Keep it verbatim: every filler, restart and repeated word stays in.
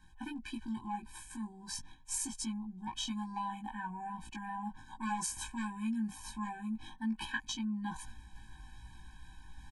I think people look like fools, sitting watching a line hour after hour, or else throwing and throwing and catching nothing.